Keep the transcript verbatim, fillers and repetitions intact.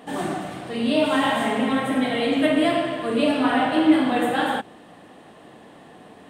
तो ये हमारा असेंडिंग आंसर ने अरेंज कर दिया और ये हमारा इन नंबर्स का